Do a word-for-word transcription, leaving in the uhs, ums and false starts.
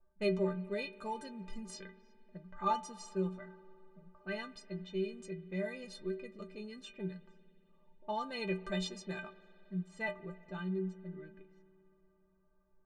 They bore great golden pincers and prods of silver, and clamps and chains and various wicked-looking instruments, all made of precious metal and set with diamonds and rubies.